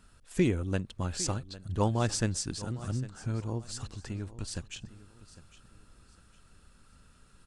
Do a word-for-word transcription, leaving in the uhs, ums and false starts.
Fear lent my sight and all my senses an unheard-of subtlety of perception.